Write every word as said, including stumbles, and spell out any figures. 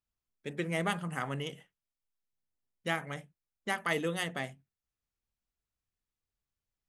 เป็นเป็นไงบ้างคำถามวันนี้ยากไหมยากไปหรือง่ายไป